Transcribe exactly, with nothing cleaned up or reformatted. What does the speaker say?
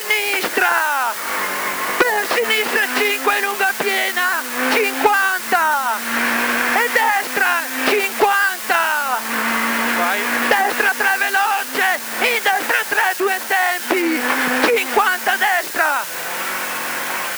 sinistra, per sinistra cinque in lunga piena, cinquanta, e destra cinquanta, vai. Destra tre veloce, in destra tre due tempi, cinquanta destra.